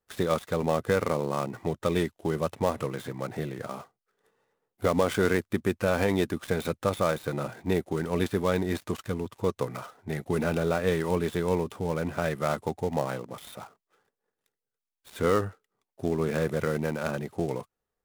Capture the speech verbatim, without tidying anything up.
Yksi askelmaa kerrallaan, mutta liikkuivat mahdollisimman hiljaa. Gamache yritti pitää hengityksensä tasaisena, niin kuin olisi vain istuskellut kotona, niin kuin hänellä ei olisi ollut huolen häivää koko maailmassa. Sir, kuului heiveröinen ääni kuulokkeelle.